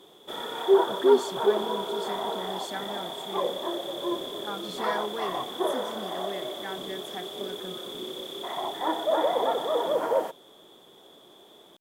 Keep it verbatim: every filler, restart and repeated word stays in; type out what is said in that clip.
我更喜欢用这些不同的香料去让这些味蕾刺激你的味蕾，让这些菜做得更好。